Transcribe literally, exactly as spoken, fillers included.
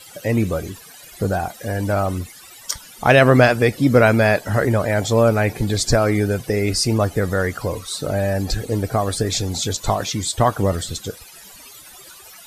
anybody for that. And um, I never met Vicky, but I met her, you know, Angela, and I can just tell you that they seem like they're very close. And in the conversations, just talk, she's talked about her sister.